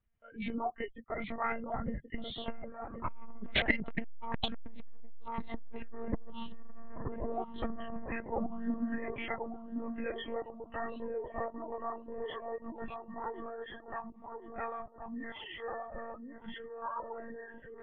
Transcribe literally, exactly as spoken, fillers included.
жінок, які переживають зламість і